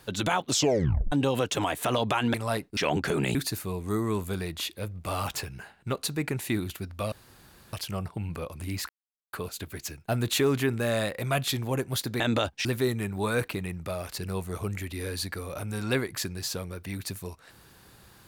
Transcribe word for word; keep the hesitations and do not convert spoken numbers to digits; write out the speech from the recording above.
It's about the song. And over to my fellow bandmate like John Cooney. Beautiful rural village of Barton, not to be confused with Bar Barton on Humber on the east coast of Britain. And the children there, imagine what it must have been Remember. living and working in Barton over a hundred years ago. And the lyrics in this song are beautiful.